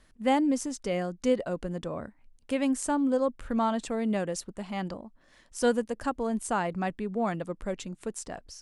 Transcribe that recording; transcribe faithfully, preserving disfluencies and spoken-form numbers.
Then Missus Dale did open the door, giving some little premonitory notice with the handle, so that the couple inside might be warned of approaching footsteps.